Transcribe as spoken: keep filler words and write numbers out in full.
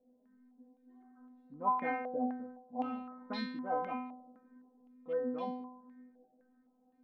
Knockout Delta. Wow. Thank you very much. Great example.